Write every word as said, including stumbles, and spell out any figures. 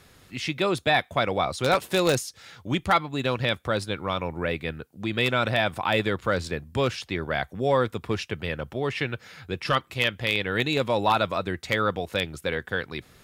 She goes back quite a while. So without Phyllis, we probably don't have President Ronald Reagan. We may not have either President Bush, the Iraq War, the push to ban abortion, the Trump campaign, or any of a lot of other terrible things that are currently